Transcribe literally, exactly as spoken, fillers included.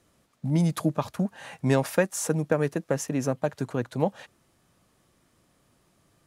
mini trous partout, mais en fait, ça nous permettait de passer les impacts correctement.